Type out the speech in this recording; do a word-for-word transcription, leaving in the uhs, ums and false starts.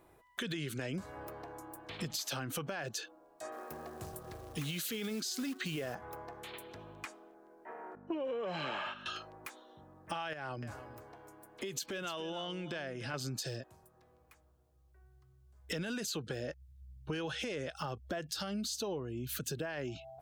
Good evening. It's time for bed. Are you feeling sleepy yet? I am. It's been a long day, hasn't it? In a little bit, we'll hear our bedtime story for today.